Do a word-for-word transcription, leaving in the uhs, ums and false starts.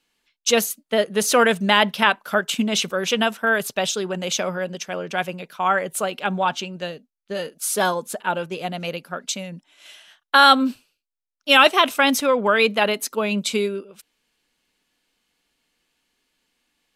just the the sort of madcap cartoonish version of her, especially when they show her in the trailer driving a car. It's like I'm watching the the cells out of the animated cartoon. Um, you know, I've had friends who are worried that it's going to